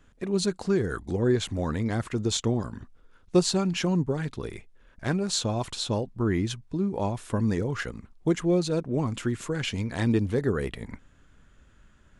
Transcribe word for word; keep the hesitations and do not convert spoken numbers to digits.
It was a clear, glorious morning after the storm. The sun shone brightly, and a soft salt breeze blew off from the ocean, which was at once refreshing and invigorating.